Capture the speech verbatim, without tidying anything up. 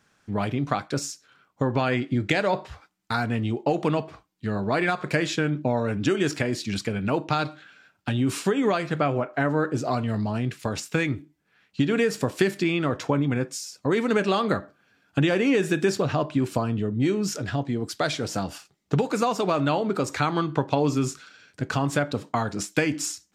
writing practice, whereby you get up and then you open up your writing application, or in Julia's case, you just get a notepad and you free write about whatever is on your mind first thing. You do this for fifteen or twenty minutes, or even a bit longer. And the idea is that this will help you find your muse and help you express yourself. The book is also well known because Cameron proposes the concept of artist dates.